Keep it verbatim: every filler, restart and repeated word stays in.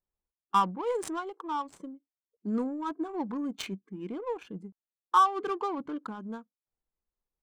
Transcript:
Обоих звали Клаусами, но у одного было четыре лошади, а у другого только одна.